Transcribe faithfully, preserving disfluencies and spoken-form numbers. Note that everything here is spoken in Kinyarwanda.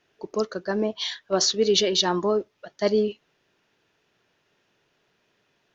ngo Paul Kagame abasubirije ijambo batari